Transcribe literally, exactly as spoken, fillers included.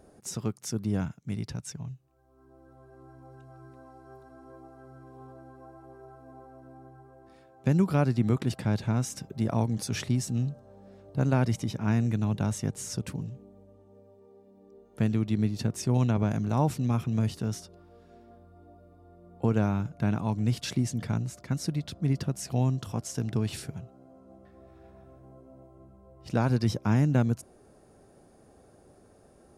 Zurück zu dir, Meditation. Wenn du gerade die Möglichkeit hast, die Augen zu schließen, dann lade ich dich ein, genau das jetzt zu tun. Wenn du die Meditation aber im Laufen machen möchtest oder deine Augen nicht schließen kannst, kannst du die Meditation trotzdem durchführen. Ich lade dich ein, damit